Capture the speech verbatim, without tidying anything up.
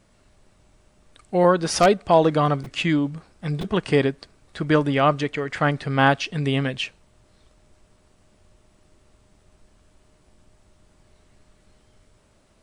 Or the side polygon of the cube and duplicate it to build the object you're trying to match in the image.